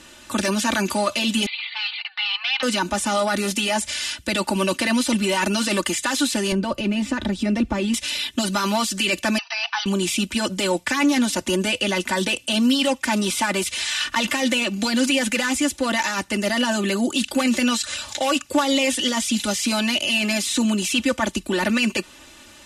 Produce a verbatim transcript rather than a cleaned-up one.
Recordemos, arrancó el dieciséis de enero, ya han pasado varios días, pero como no queremos olvidarnos de lo que está sucediendo en esa región del país, nos vamos directamente al municipio de Ocaña. Nos atiende el alcalde Emiro Cañizares. Alcalde, buenos días, gracias por atender a la W y cuéntenos hoy cuál es la situación en su municipio particularmente.